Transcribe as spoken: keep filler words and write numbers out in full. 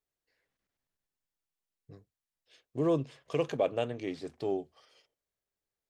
음. 물론 그렇게 만나는 게 이제 또